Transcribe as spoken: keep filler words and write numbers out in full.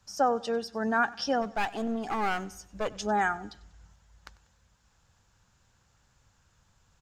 soldiers were not killed by enemy arms, but drowned.